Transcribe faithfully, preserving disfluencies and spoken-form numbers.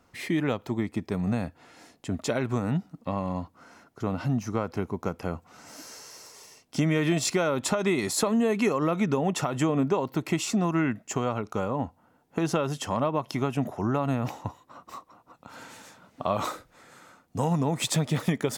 휴일을 앞두고 있기 때문에 좀 짧은 어, 그런 한 주가 될 것 같아요. 김예준 씨가 차디 썸녀에게 연락이 너무 자주 오는데 어떻게 신호를 줘야 할까요? 회사에서 전화 받기가 좀 곤란해요. 아, 너무 너무 귀찮게 하니까